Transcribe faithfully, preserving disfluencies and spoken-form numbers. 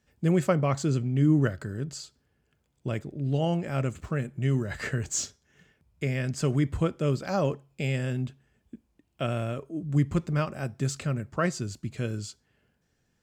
Then we find boxes of new records, like long out of print new records. And so we put those out, and uh, we put them out at discounted prices because